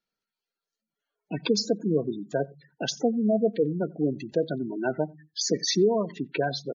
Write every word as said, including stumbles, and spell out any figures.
Aquesta probabilitat està donada per una quantitat anomenada secció eficaç de